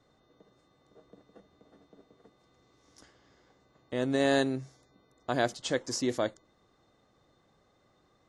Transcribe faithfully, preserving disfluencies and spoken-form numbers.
And then I have to check to see if I